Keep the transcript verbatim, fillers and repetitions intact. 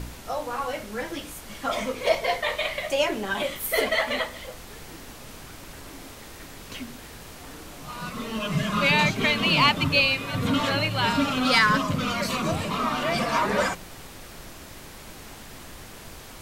Oh wow, it really spilled. Damn nuts. We are currently at the game. It's really loud. Yeah.